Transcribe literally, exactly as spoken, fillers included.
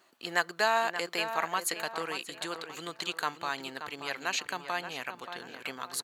Иногда, Иногда это информация, которая идет внутри компании. Например, в нашей компании, я работаю в Remax